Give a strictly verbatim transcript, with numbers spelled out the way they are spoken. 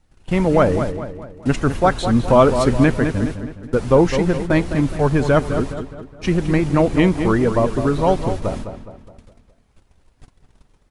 came away, Mister Flexen thought it significant that though she had thanked him for his efforts, she had made no inquiry about the result of them.